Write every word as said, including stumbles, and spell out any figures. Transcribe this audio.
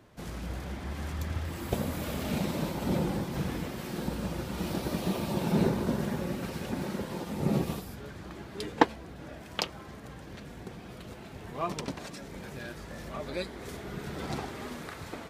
Bravo. Okay.